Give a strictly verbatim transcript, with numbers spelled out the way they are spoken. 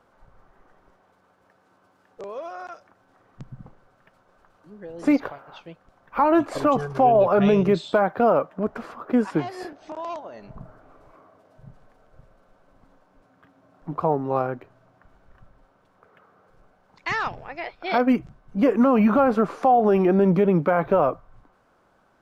You really See, just punished me? How did stuff fall and then get back up? What the fuck is this? I haven't fallen. I'm calling lag. Ow! I got hit. Have you? Yeah, no, you guys are falling and then getting back up.